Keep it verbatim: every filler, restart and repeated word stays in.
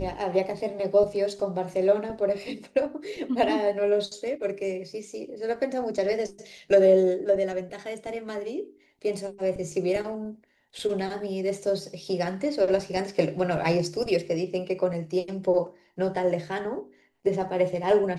Mira, habría que hacer negocios con Barcelona, por ejemplo, para, no lo sé, porque sí, sí, eso lo he pensado muchas veces. Lo del, lo de la ventaja de estar en Madrid, pienso a veces, si hubiera un tsunami de estos gigantes o las gigantes, que, bueno, hay estudios que dicen que con el tiempo no tan lejano desaparecerá alguna